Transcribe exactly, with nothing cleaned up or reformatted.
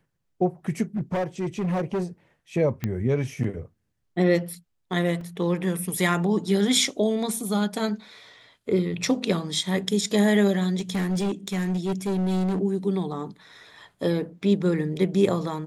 O küçük bir parça için herkes şey yapıyor, yarışıyor. Evet, evet doğru diyorsunuz. Yani bu yarış olması zaten e, çok yanlış. Her, keşke her öğrenci kendi kendi yeteneğine uygun olan e, bir bölümde, bir alanda